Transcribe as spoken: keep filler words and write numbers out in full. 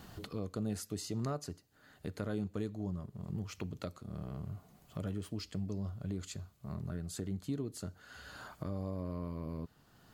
КНС сто семнадцать, это район полигона, ну, чтобы так радиослушателям было легче, наверное, сориентироваться.